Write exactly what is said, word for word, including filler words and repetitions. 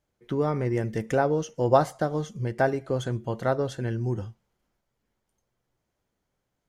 Se efectúa mediante clavos o vástagos metálicos empotrados en el muro.